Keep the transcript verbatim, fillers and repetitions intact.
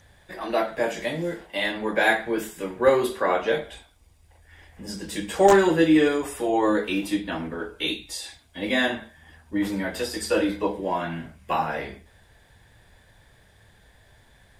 I'm Doctor Patrick Engler, and we're back with the ROSE project. This is the tutorial video for etude number eight. And again, we're using the Artistic Studies Book one by